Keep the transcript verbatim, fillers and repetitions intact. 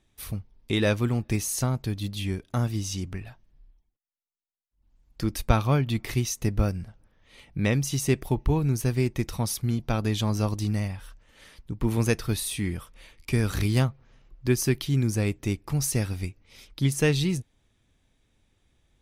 fond et la volonté sainte du Dieu invisible. Toute parole du Christ est bonne. Même si ces propos nous avaient été transmis par des gens ordinaires, nous pouvons être sûrs que rien de ce qui nous a été conservé, qu'il s'agisse